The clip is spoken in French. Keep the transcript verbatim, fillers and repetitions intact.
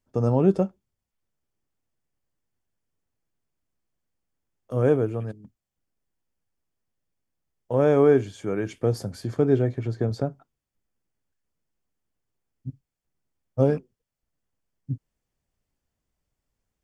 T'en as mangé, toi? Ouais, bah j'en ai. Ouais, ouais, j'y suis allé, je sais pas, cinq six fois déjà, quelque chose comme ça. Ouais.